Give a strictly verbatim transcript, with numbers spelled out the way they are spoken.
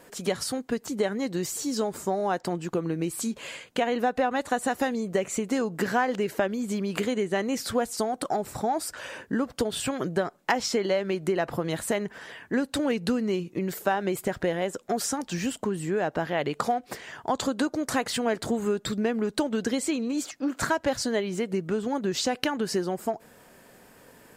Petit garçon, petit dernier de six enfants, attendu comme le Messie, car il va permettre à sa famille d'accéder au Graal des familles immigrées des années soixante en France, l'obtention d'un H L M. Et dès la première scène, le ton est donné. Une femme, Esther Perez, enceinte jusqu'aux yeux, apparaît à l'écran. Entre deux contractions, elle trouve tout de même le temps de dresser une liste ultra personnalisée des besoins de chacun de ses enfants.